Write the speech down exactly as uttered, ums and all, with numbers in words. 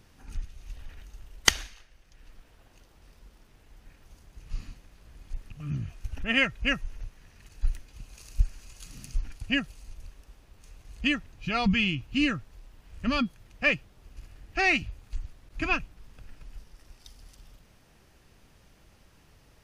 Right here, here. Here. Here. Shelby, here. Come on. Hey. Hey. Come on.